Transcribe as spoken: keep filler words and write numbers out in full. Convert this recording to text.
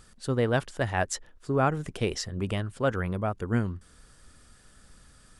So they left the hats, flew out of the case, and began fluttering about the room.